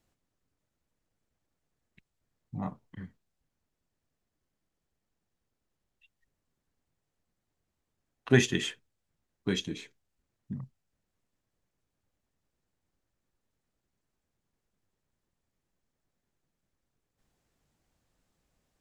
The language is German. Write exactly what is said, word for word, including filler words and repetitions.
Ja. Richtig, richtig. Ja.